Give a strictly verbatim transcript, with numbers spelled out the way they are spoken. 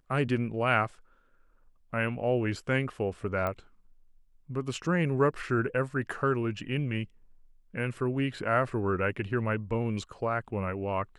I didn't laugh. I am always thankful for that. But the strain ruptured every cartilage in me, and for weeks afterward I could hear my bones clack when I walked.